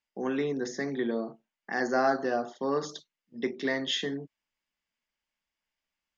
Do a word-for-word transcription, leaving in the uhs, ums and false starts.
only in the singular, as are their first declension